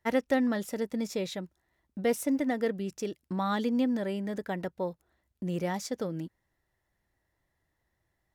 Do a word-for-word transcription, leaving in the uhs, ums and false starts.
Marathon മത്സരത്തിന് ശേഷം Bessent Nagar ബീച്ചിൽ മാലിന്യം നിറയുന്നത് കണ്ടപ്പോ നിരാശ തോന്നി.